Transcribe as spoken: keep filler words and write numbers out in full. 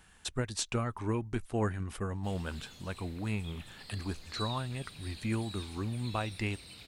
spread its dark robe before him for a moment like a wing, and withdrawing it revealed a room by daylight.